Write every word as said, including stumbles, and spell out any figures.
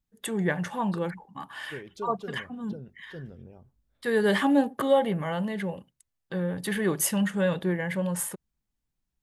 就是原创歌手嘛，对，然后就正正能他们，正正能量。对对对，他们歌里面的那种，呃，就是有青春，有对人生的思。